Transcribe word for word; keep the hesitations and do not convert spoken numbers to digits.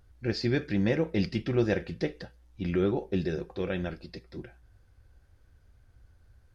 Recibe primero el título de arquitecta y luego el de doctora en arquitectura.